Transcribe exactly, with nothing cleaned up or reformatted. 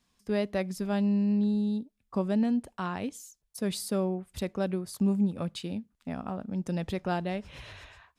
To je takzvaný covenant eyes, což jsou v překladu smluvní oči, jo, ale oni to nepřekládají.